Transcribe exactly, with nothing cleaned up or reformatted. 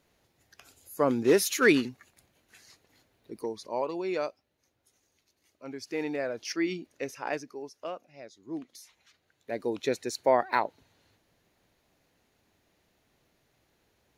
from this tree that goes all the way up, understanding that a tree, as high as it goes up, has roots that go just as far out.